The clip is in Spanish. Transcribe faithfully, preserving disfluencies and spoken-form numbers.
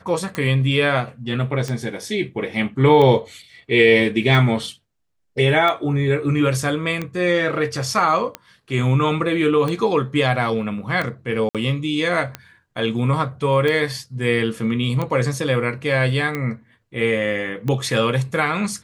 cosas que hoy en día ya no parecen ser así. Por ejemplo, eh, digamos, era uni- universalmente rechazado que un hombre biológico golpeara a una mujer, pero hoy en día algunos actores del feminismo parecen celebrar que hayan eh, boxeadores trans